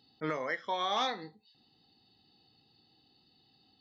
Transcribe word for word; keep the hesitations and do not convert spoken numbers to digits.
ฮัลโหลไอ้คอน